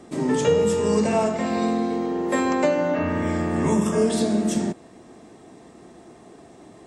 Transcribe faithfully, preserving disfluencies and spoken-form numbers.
不长出大地，如何生出？